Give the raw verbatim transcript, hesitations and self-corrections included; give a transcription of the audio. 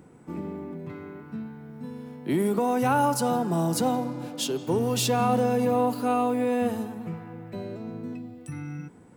如果要走毛走，是不晓得有好远。